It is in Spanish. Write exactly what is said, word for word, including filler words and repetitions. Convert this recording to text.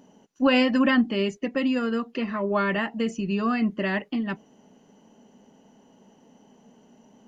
Fue durante este periodo que Jawara decidió entrar en la política.